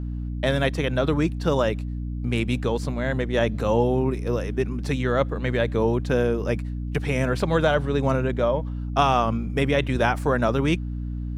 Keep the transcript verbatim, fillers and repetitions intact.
and then I take another week to like maybe go somewhere. Maybe I go like, to Europe, or maybe I go to like Japan or somewhere that I really wanted to go. Um, maybe I do that for another week.